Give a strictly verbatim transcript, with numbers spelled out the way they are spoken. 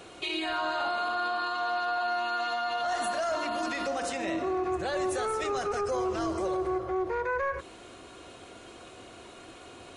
Aj zdravi budi domaćine, zdravica svima tako naokolo.